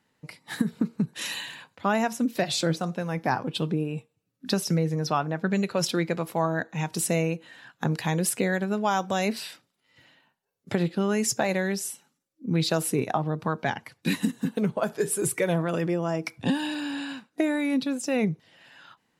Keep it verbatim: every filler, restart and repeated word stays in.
Probably have some fish or something like that, which will be just amazing as well. I've never been to Costa Rica before. I have to say I'm kind of scared of the wildlife, particularly spiders. We shall see. I'll report back on what this is going to really be like. Very interesting.